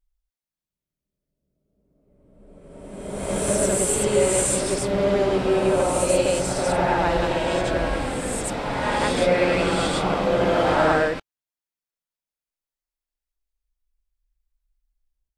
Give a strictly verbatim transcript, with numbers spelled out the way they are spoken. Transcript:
So to see this just really beautiful space surrounded by nature, it's actually very emotional, really hard.